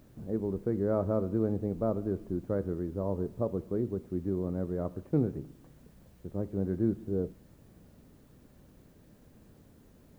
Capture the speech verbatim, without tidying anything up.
able to figure out how to do anything about it is to try to resolve it publicly, which we do on every opportunity. I'd like to introduce uh,